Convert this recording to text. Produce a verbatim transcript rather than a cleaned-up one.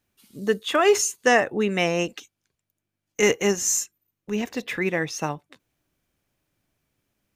the choice that we make i- is we have to treat ourselves.